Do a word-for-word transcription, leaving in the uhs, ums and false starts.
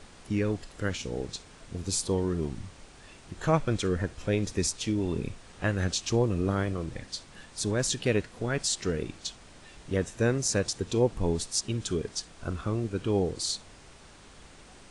the oak threshold of the storeroom. The carpenter had planed this duly, and had drawn a line on it, so as to get it quite straight. He had then set the doorposts into it, and hung the doors.